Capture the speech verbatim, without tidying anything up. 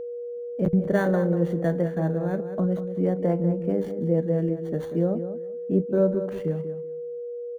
Entrà a la Universitat de Harvard, on estudià tècniques de realització i producció.